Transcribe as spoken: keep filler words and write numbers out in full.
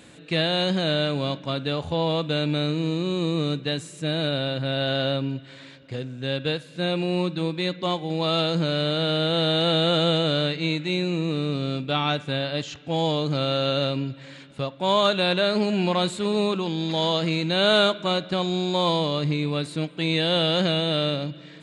زكاها وقد خاب من دساها كذبت ثمود بطغواها إذ انبعث أشقاها فقال لهم رسول الله ناقة الله وسقياها